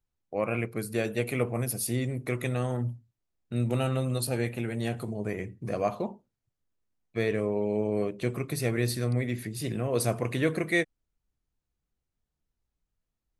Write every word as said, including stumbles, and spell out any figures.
Órale, pues ya, ya que lo pones así, creo que no, mm, bueno, no, no sabía que él venía como de, de abajo, pero yo creo que sí habría sido muy difícil, ¿no? O sea, porque yo creo que